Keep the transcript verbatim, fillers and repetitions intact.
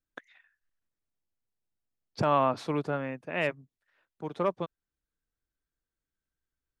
No, assolutamente. Eh, purtroppo